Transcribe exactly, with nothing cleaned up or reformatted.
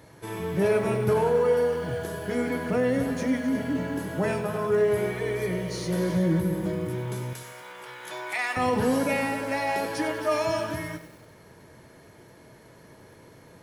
Never knowing who to cling to when the rain's setting, and I wouldn't let you know.